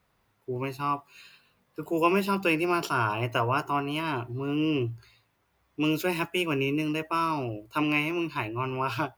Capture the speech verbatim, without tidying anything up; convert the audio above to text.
ครูไม่ชอบ คือครูก็ไม่ชอบตัวเองที่มาสาย แต่ว่าตอนเนี้ยมึง มึงช่วยแฮปปีกว่านี้นิดหนึ่งได้เปล่า ทำไงให้มึงหายงอน วะ